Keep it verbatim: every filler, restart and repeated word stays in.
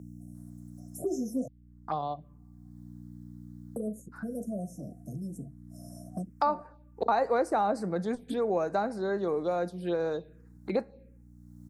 确实是啊，那个太好的那种啊。我还我还想什么，就是我当时有一个就是一个